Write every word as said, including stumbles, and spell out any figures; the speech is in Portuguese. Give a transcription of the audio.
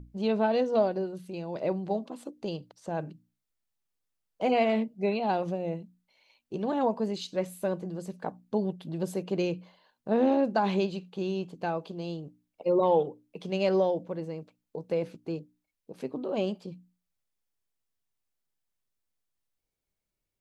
Dia várias horas, assim, é um é um bom passatempo, sabe? É, ganhava, é. E não é uma coisa estressante de você ficar puto, de você querer ah, dar rage quit e tal, que nem é LOL, que nem é LOL, por exemplo, ou T F T. Eu fico doente.